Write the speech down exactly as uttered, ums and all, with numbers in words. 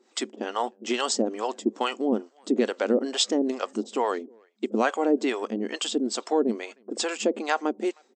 YouTube channel, Gino Samuel two point one, to get a better understanding of the story. If you like what I do and you're interested in supporting me, consider checking out my Patreon.